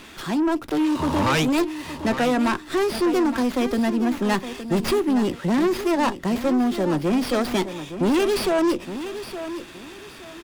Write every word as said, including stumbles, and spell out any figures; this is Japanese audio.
開幕ということですね。中山、阪神での開催となりますが、日曜日にフランスでは凱旋門賞の前哨戦、ミエル賞に